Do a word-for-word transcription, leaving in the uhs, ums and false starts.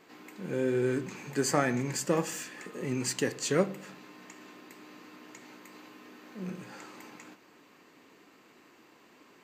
uh, designing stuff in SketchUp. Uh,